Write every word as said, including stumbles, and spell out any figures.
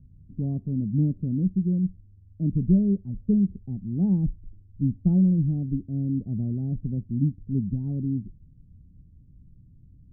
law firm of Northville, Michigan. And today, I think, at last, we finally have the end of our Last of Us leaked legalities